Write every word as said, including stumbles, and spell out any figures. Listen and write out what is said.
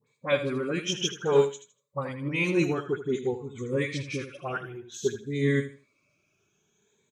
As a relationship coach, I mainly work with people whose relationships are in severe